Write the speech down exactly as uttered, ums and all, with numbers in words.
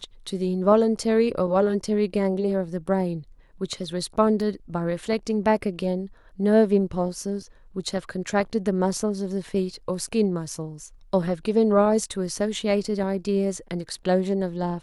to the involuntary or voluntary ganglia of the brain, which has responded by reflecting back again nerve impulses which have contracted the muscles of the feet or skin muscles, or have given rise to associated ideas and explosion of laughter.